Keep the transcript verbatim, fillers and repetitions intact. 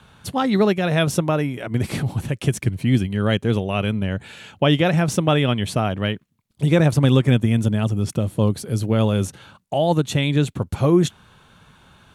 That's why you really got to have somebody. I mean, that gets confusing. You're right. There's a lot in there. Why you got to have somebody on your side, right? You got to have somebody looking at the ins and outs of this stuff, folks, as well as all the changes proposed